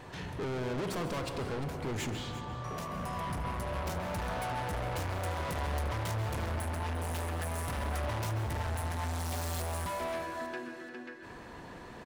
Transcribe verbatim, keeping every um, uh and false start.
Ee, lütfen takipte kalın. Görüşürüz.